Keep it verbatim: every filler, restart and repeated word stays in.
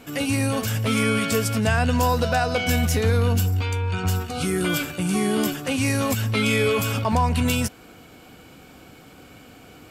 And you, and you, you're just an animal developed into you, and you, and you, and you, a monkey needs